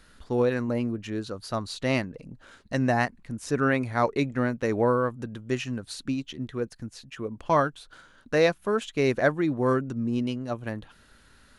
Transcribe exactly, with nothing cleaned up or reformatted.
employed in languages of some standing, and that, considering how ignorant they were of the division of speech into its constituent parts, they at first gave every word the meaning of an entire